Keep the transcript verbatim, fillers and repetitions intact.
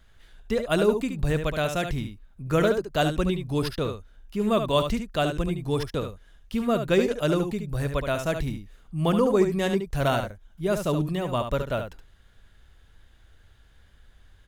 ते अलौकिक भयपटासाठी गडद काल्पनिक गोष्ट किंवा गॉथिक काल्पनिक गोष्ट किंवा गैर अलौकिक भयपटासाठी मनोवैज्ञानिक थरार या संज्ञा वापरतात.